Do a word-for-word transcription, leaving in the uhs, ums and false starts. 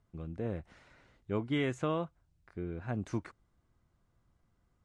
건데 여기에서 그 한 두